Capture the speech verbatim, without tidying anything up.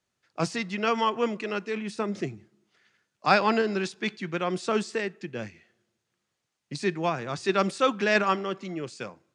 I said, you know, my Oom, can I tell you something? I honor and respect you, but I'm so sad today. He said, why? I said, I'm so glad I'm not in your cell.